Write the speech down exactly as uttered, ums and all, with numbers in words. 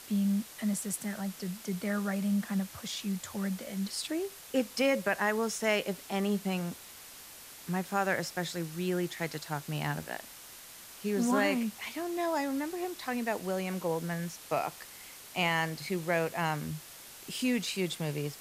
being an assistant? Like, did, did their writing kind of push you toward the industry? It did, but I will say, if anything, my father especially really tried to talk me out of it. He was Why? like, I don't know. I remember him talking about William Goldman's book, and who wrote um, huge, huge movies,